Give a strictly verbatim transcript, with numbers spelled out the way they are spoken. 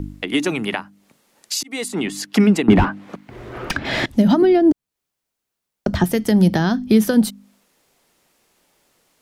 예정입니다. 씨비에스 뉴스 김민재입니다. 네, 화물연대 닷새째입니다. 일선 주...